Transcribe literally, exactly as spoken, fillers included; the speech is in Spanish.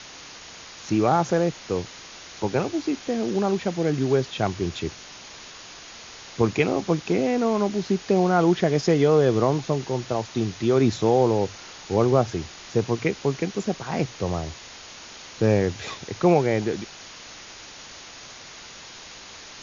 si vas a hacer esto, ¿por qué no pusiste una lucha por el U S Championship? ¿Por qué no, por qué no, no pusiste una lucha, qué sé yo, de Bronson contra Austin Theory solo o algo así? O sea, ¿por qué, por qué entonces para esto, man? O sea, es como que...